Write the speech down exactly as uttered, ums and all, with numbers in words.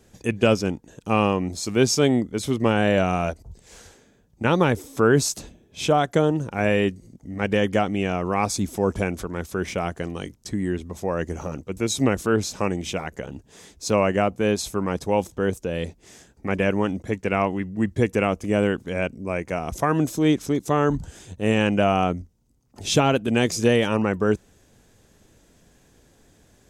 it doesn't. Um, so this thing, this was my, uh, not my first shotgun. I, my dad got me a Rossi four ten for my first shotgun like two years before I could hunt. But this was my first hunting shotgun. So I got this for my twelfth birthday. My dad went and picked it out. We we picked it out together at like uh, Farm and Fleet, Fleet Farm, and uh, shot it the next day on my birthday.